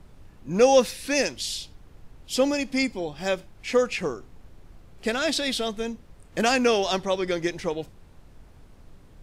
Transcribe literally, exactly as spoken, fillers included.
No offense. So many people have church hurt. Can I say something? And I know I'm probably going to get in trouble